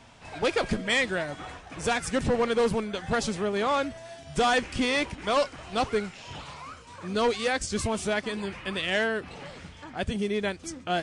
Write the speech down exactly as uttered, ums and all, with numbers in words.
Wake up command grab. Zach's good for one of those when the pressure's really on. Dive kick. No, nothing. No E X. Just wants Zach in the, in the air. I think he needed an uh,